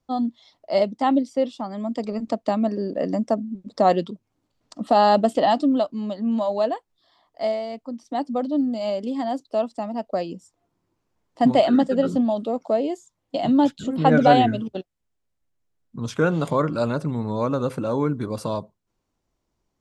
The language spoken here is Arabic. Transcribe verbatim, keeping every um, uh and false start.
أصلا آه، بتعمل سيرش عن المنتج اللي انت بتعمل اللي انت بتعرضه. فبس الإعلانات المل- الممولة آه، كنت سمعت برضو ان ليها ناس بتعرف تعملها كويس، فانت يا اما تدرس مشكلة الموضوع كويس يا اما المشكلة تشوف إن هي حد بقى غالية. يعمله لك. المشكلة إن حوار الإعلانات الممولة ده في الأول بيبقى صعب.